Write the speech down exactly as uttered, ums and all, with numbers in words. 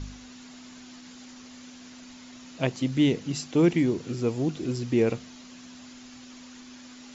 А тебе историю зовут Сбер.